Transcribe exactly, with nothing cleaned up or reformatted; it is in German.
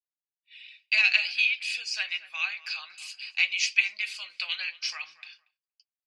Er erhielt für seinen Wahlkampf eine Spende von Donald Trump.